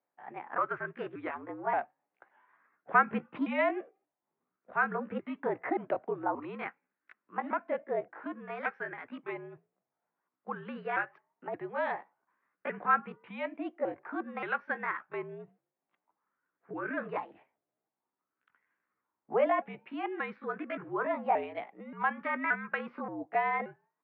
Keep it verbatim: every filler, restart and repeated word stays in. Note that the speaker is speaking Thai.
เนี่ยเราจะสังเกตอยู่อย่างหนึ่งว่าความผิดเพี้ยนความหลงผิดที่เกิดขึ้นกับกลุ่มเหล่านี้เนี่ยมันมักจะเกิดขึ้นในลักษณะที่เป็นกุลลียะห์หมายถึงว่าเป็นความผิดเพี้ยนที่เกิดขึ้นในลักษณะเป็นหัวเรื่องใหญ่เวลาผิดเพี้ยนในส่วนที่เป็นหัวเรื่องใหญ่เนี่ยมันจะนำไปสู่การ